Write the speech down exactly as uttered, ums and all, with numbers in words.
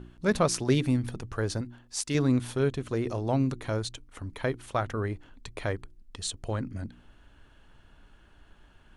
Let us leave him for the present, stealing furtively along the coast from Cape Flattery to Cape Disappointment.